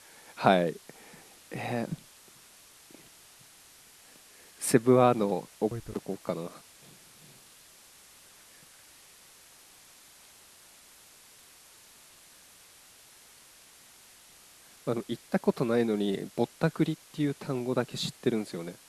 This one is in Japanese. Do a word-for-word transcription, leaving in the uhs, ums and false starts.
はい。えーセブアーノ覚えておこうかな。あの、行ったことないのに、ぼったくりっていう単語だけ知ってるんですよね。